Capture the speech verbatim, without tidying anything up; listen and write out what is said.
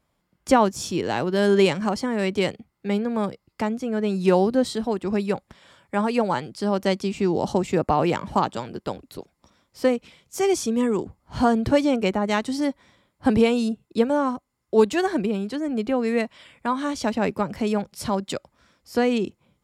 叫起来，我的脸好像有一点没那么干净，有点油的时候我就会用，然后用完之后再继续我后续的保养化妆的动作。所以这个洗面乳很推荐给大家，就是很便宜，也没有，我觉得很便宜，就是你六个月，然后它小小一罐可以用超久，所以